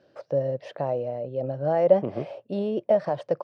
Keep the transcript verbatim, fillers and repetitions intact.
da Biscaia e a Madeira, uhum. e arrasta